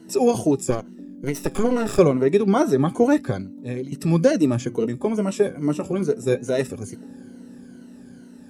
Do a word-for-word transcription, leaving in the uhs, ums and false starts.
צאו החוצה, ויסתכלו מהחלון ויגידו, מה זה? מה קורה כאן? להתמודד עם מה שקורה. במקום זה, מה, ש... מה שאנחנו רואים זה, זה, זה ההפך.